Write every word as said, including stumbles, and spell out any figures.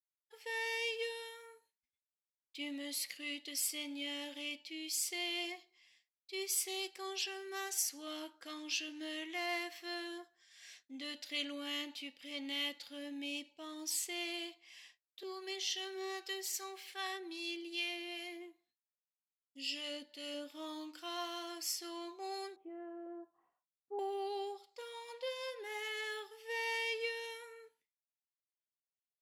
Veille. Tu me scrutes, Seigneur, et tu sais, tu sais quand je m'assois, quand je me lève. De très loin tu pénètres mes pensées, tous mes chemins te sont familiers. Je te rends grâce, ô mon Dieu, pour tant de merveilles.